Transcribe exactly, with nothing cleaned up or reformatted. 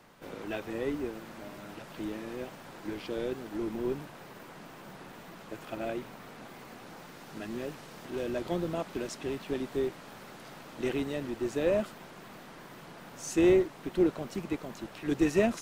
euh, la veille, euh, la prière, le jeûne, l'aumône, le travail manuel. La, la grande marque de la spiritualité lérinienne du désert, c'est plutôt le cantique des cantiques. Le désert,